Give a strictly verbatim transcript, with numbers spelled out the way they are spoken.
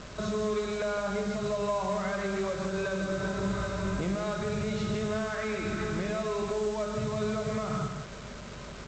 رسول الله صلى الله عليه وسلم بما في الاجتماع من القوة واللحمة